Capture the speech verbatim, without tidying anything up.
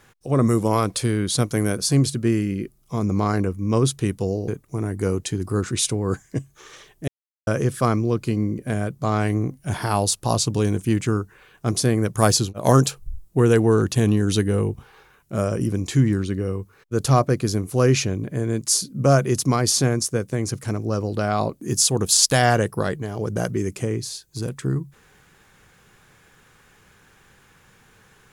I want to move on to something that seems to be on the mind of most people when I go to the grocery store. and, uh, if I'm looking at buying a house possibly in the future, I'm seeing that prices aren't where they were ten years ago, uh, even two years ago. The topic is inflation, and it's but it's my sense that things have kind of leveled out. It's sort of static right now. Would that be the case? Is that true?